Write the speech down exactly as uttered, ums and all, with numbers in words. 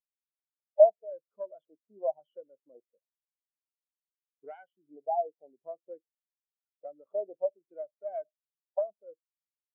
Also, it's called Asher Tzivah Hashem Es Moshe. Rashi's medayis on the pasuk. From the chol, the pasuk should have said, also